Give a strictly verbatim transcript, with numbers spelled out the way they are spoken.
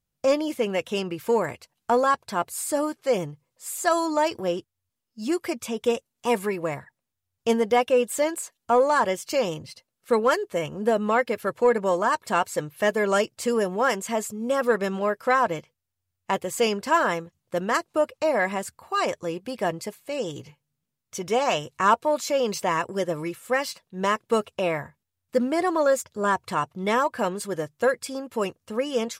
anything that came before it. A laptop so thin, so lightweight, you could take it everywhere. In the decades since, a lot has changed. For one thing, the market for portable laptops and Featherlight two in ones has never been more crowded. At the same time, the MacBook Air has quietly begun to fade. Today, Apple changed that with a refreshed MacBook Air. The minimalist laptop now comes with a thirteen point three inch